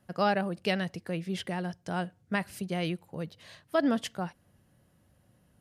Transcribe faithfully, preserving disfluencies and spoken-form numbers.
arra, hogy genetikai vizsgálattal megfigyeljük, hogy vadmacska